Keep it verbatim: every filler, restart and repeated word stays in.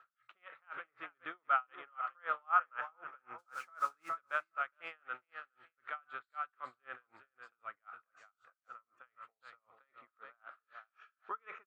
can't have anything to do about it. You know, I pray a lot and I hope and I try to lead the best I can, and, and God just God comes in and, and says, I got it, I got it. And I'm thankful. So thank you for that. We're going to